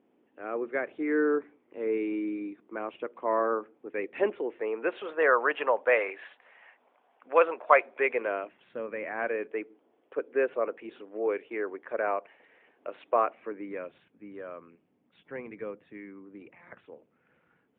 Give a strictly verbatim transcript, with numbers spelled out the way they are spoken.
Uh, we've got here a mousetrap car with a pencil theme. This was their original base. Wasn't quite big enough, so they added, they put this on a piece of wood here. We cut out a spot for the uh, the um, string to go to the axle.